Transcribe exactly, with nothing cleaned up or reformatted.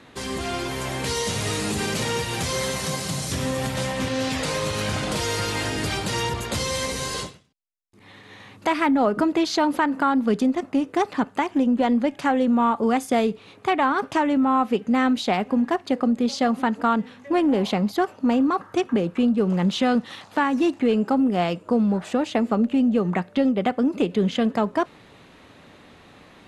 Tại Hà Nội, công ty sơn Fancon vừa chính thức ký kết hợp tác liên doanh với Callimore u ét a. Theo đó, Callimore Việt Nam sẽ cung cấp cho công ty sơn Fancon nguyên liệu sản xuất, máy móc, thiết bị chuyên dùng ngành sơn và dây chuyền công nghệ cùng một số sản phẩm chuyên dùng đặc trưng để đáp ứng thị trường sơn cao cấp.